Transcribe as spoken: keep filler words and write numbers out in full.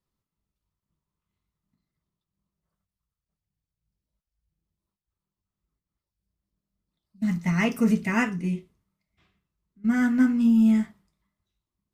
Ma dai, così tardi? Mamma mia.